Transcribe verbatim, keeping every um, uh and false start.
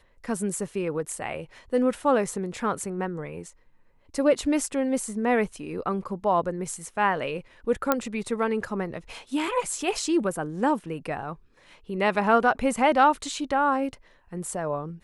Cousin Sophia would say, then would follow some entrancing memories, to which Mister and Missus Merrithew, Uncle Bob and Missus Fairley, would contribute a running comment of, "Yes, yes, she was a lovely girl. He never held up his head after she died," and so on.